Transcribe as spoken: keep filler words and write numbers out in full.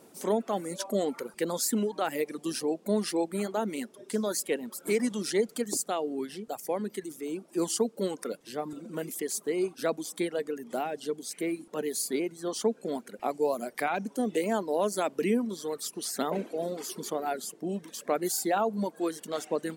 frontalmente contra, porque não se muda a regra do jogo com o jogo em andamento. O que nós queremos? Ele do jeito que ele está hoje, da forma que ele veio, eu sou contra. Já manifestei, já busquei legalidade, já busquei pareceres, eu sou contra. Agora, cabe também a nós abrirmos uma discussão com os funcionários públicos para ver se há alguma coisa que nós podemos